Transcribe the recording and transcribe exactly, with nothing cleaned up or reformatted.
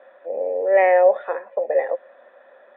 แล้วค่ะส่งไปแล้ว